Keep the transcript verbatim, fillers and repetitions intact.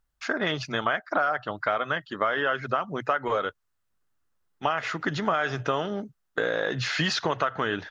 diferente, Neymar é craque, é um cara, né, que vai ajudar muito agora. Machuca demais, então é difícil contar com ele.